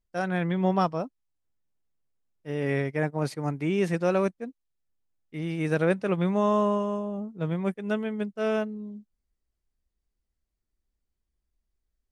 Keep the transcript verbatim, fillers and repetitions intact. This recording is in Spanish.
estaban en el mismo mapa, eh, que eran como Simondis y toda la cuestión, y de repente los mismos, los mismos gendarmes inventaban